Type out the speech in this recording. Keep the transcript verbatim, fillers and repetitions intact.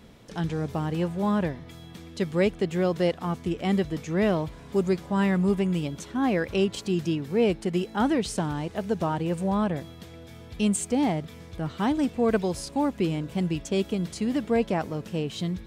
under a body of water. To break the drill bit off the end of the drill would require moving the entire H D D rig to the other side of the body of water. Instead, the highly portable Scorpion can be taken to the breakout location